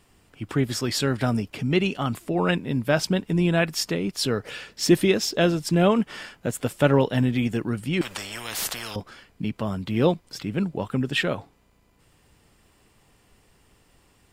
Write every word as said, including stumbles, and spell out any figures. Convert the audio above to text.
He previously served on the Committee on Foreign Investment in the United States, or CFIUS as it's known. That's the federal entity that reviewed the U S Steel Nippon deal. Stephen, welcome to the show.